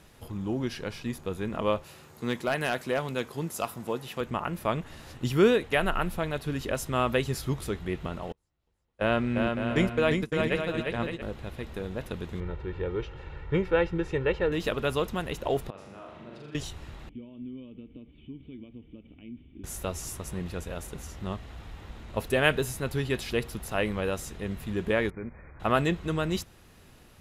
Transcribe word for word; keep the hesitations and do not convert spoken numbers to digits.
logisch erschließbar sind, aber so eine kleine Erklärung der Grundsachen wollte ich heute mal anfangen. Ich will gerne anfangen natürlich erstmal, welches Flugzeug wählt man aus? Ähm, ähm links vielleicht, vielleicht, vielleicht, vielleicht, vielleicht äh, perfekte Wetterbedingungen natürlich erwischt. Links vielleicht ein bisschen lächerlich, aber da sollte man echt aufpassen. Ja, natürlich. Ja, nur das, das Flugzeug, was auf Platz eins ist. Das, das nehme ich als erstes, ne? Auf der Map ist es natürlich jetzt schlecht zu zeigen, weil das eben viele Berge sind. Aber man nimmt nun mal nicht